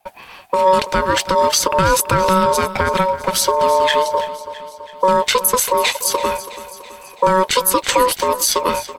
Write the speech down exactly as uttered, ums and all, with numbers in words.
Верь того, что мы всегда оставляем за кадром повседневной жизни. Научиться слышать себя, научиться чувствовать себя.